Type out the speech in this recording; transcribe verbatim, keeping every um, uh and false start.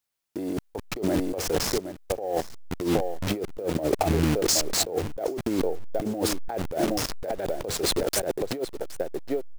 the procurement procurement for the geothermal and thermal. So that would be the most advanced, most advanced process we have started. Because yours would have started.